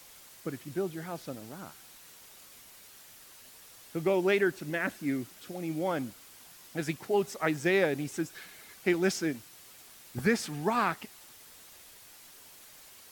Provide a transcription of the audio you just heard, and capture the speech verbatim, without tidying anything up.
But if you build your house on a rock. He'll go later to Matthew twenty-one as he quotes Isaiah, and he says, hey, listen, this rock